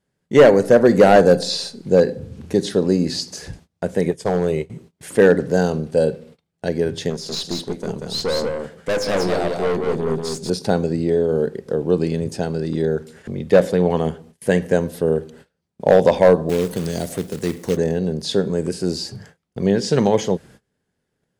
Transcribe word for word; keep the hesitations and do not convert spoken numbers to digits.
Yeah, with every guy that's that gets released, I think it's only fair to them that I get a chance to speak with them. So that's how we operate, whether it's this time of the year or, or really any time of the year. You definitely want to thank them for all the hard work and the effort that they put in. And certainly this is, I mean, it's an emotional